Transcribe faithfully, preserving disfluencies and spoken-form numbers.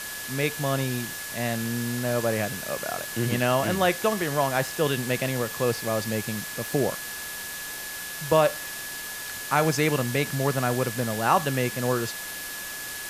make money and nobody had to know about it, mm-hmm. you know? Mm-hmm. And like, don't get me wrong, I still didn't make anywhere close to what I was making before. But I was able to make more than I would have been allowed to make in order to